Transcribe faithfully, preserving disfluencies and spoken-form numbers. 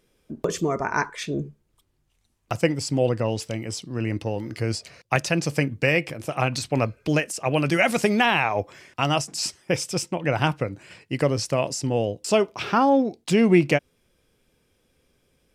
much more about action. I think the smaller goals thing is really important because I tend to think big and th- I just want to blitz. I want to do everything now. And that's just, it's just not going to happen. You've got to start small. So how do we get